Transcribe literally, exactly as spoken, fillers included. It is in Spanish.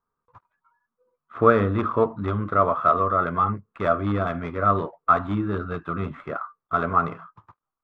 Fue el hijo de un trabajador alemán que había emigrado allí desde Turingia, Alemania.